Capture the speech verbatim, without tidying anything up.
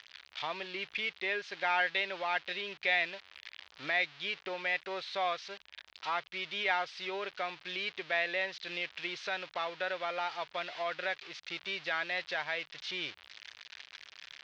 हम leafy tales garden watering कैन, Maggi tomato sauce आ PediaSure complete balanced nutrition powder वला अपन ऑर्डरक स्थिति जानय चाहैत छी।